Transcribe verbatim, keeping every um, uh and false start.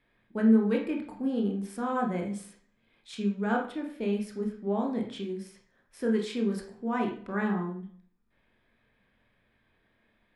When the wicked queen saw this, she rubbed her face with walnut juice so that she was quite brown.